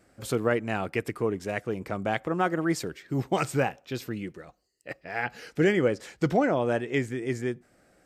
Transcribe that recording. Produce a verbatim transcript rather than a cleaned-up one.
episode right now, get the quote exactly and come back. But I'm not going to research. Who wants that? Just for you, bro. But anyways, the point of all that is, is that